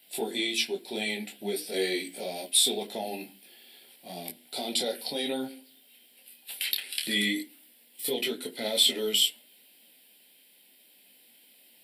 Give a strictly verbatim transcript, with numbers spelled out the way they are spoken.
for each were cleaned with a uh, silicone uh, contact cleaner. The filter capacitors